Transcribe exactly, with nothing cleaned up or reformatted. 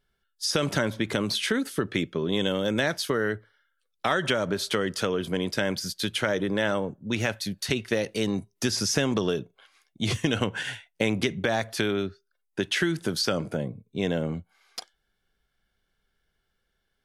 sometimes becomes truth for people, you know, and that's where our job as storytellers many times is to try to now we have to take that and disassemble it, you know, and get back to the truth of something, you know.